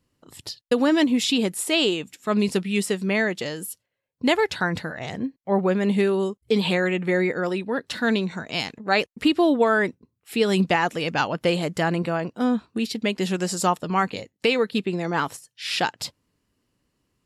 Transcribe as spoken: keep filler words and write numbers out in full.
The women who she had saved from these abusive marriages never turned her in, or women who inherited very early weren't turning her in, right? People weren't feeling badly about what they had done and going, oh, we should make this or this is off the market. They were keeping their mouths shut.